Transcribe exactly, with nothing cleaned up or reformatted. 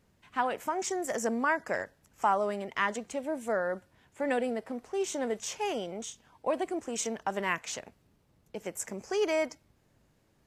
How it functions as a marker following an adjective or verb for noting the completion of a change or the completion of an action. If it's completed,